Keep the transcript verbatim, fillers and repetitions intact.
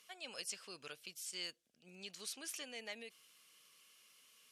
этих выборов? Ведь недвусмысленные намеки.